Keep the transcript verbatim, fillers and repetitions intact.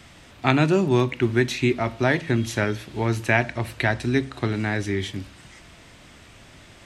Another work to which he applied himself was that of Catholic colonization.